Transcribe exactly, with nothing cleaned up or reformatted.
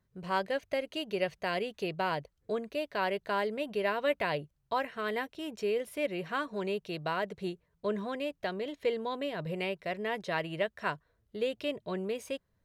भागवतर की गिरफ्तारी के बाद, उनके कार्यकाल में गिरावट आई, और हालाँकि जेल से रिहा होने के बाद भी, उन्होंने तमिल फिल्मों में अभिनय करना जारी रखा, लेकिन उनमें से